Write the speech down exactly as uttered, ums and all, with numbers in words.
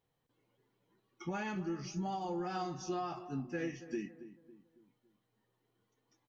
Clams are small, round, soft, and tasty.